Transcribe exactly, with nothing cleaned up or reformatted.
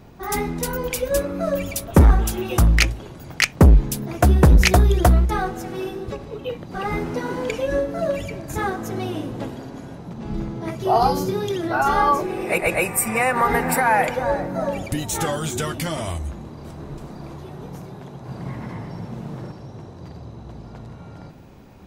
Why don't you talk to me like you used to? You don't talk to me. Why don't you talk to me like you used to? You don't talk to me. A T M on the track. Beatstars dot com.